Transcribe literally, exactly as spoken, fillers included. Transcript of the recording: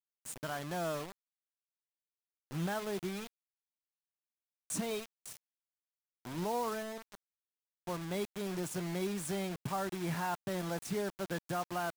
that I know, Melody, Tate, Lauren, for making this amazing party happen. Let's hear it for the Dublab